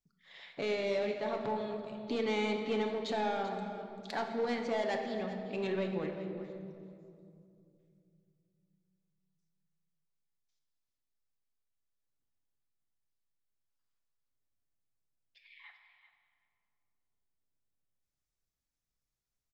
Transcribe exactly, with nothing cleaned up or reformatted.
Eh, ahorita Japón tiene, tiene mucha mm, afluencia de latinos en el béisbol.